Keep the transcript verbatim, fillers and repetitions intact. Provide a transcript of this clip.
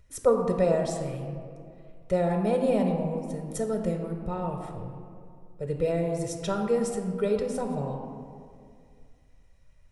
Spoke the bear, saying, "There are many animals, and some of them are powerful, but the bear is the strongest and greatest of all."